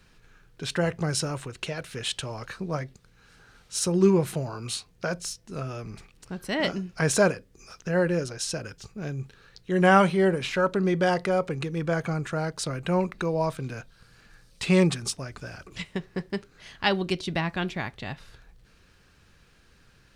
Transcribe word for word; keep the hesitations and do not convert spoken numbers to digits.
distract myself with catfish talk, like saluiforms. That's um, that's it. Uh, I said it. There it is. I said it. And you're now here to sharpen me back up and get me back on track so I don't go off into tangents like that. I will get you back on track, Jeff.